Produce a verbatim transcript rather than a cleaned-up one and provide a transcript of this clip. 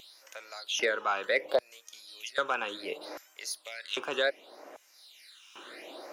Lakh share buyback करने की योजना बनाई है। इस पर एक हजार